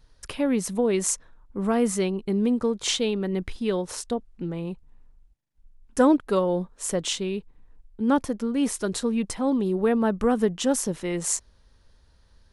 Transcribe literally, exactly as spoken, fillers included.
Carrie's voice, rising in mingled shame and appeal, stopped me. "Don't go," said she. "Not at least until you tell me where my brother Joseph is."